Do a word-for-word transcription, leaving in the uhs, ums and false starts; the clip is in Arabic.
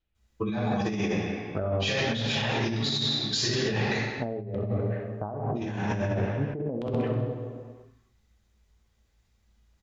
كلها معديه. اه شايف مش حاجه دي، بص صدق ضحك. ايوه عارف يعني في فيلم برضه